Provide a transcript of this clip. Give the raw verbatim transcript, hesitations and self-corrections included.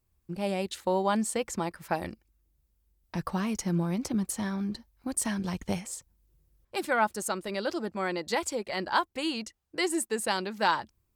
M K H four one six microphone. A quieter, more intimate sound would sound like this. If you're after something a little bit more energetic and upbeat, this is the sound of that.